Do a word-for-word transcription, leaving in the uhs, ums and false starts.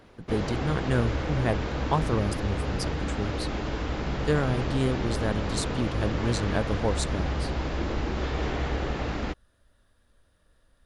but they did not know who had authorized the movements of the troops. Their idea was that a dispute had risen at the horse guards.